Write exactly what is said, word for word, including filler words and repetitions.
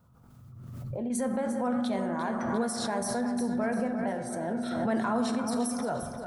Elisabeth Bolkenrath was transferred to Bergen-Belsen when Auschwitz was closed.